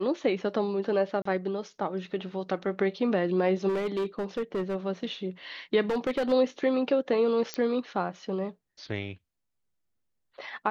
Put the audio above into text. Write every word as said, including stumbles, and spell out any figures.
Não sei se eu tô muito nessa vibe nostálgica de voltar pra Breaking Bad, mas o Merli com certeza eu vou assistir. E é bom porque é num streaming que eu tenho, num streaming fácil, né? Sim.